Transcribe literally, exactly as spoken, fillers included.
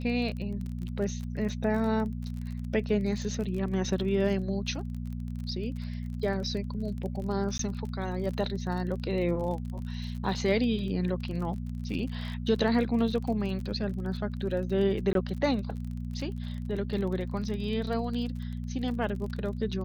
que eh, pues esta pequeña asesoría me ha servido de mucho, ¿sí? Ya soy como un poco más enfocada y aterrizada en lo que debo hacer y en lo que no, ¿sí? Yo traje algunos documentos y algunas facturas de, de lo que tengo, ¿sí? De lo que logré conseguir y reunir. Sin embargo, creo que yo